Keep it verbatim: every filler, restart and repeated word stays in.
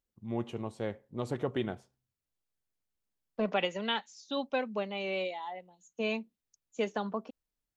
mucho, no sé. No sé qué opinas. Me parece una súper buena idea. Además que si está un poquito